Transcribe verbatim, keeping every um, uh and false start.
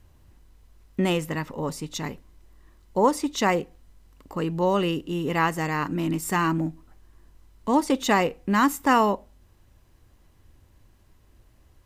nezdrav osjećaj. Osjećaj koji boli i razara mene samu. Osjećaj nastao